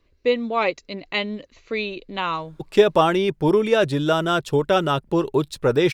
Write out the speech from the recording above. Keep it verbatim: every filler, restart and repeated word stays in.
been white in N three now. મુખ્ય પાણી પુરુલિયા જિલ્લાના છોટા નાગપુર ઉચ્ચ પ્રદેશ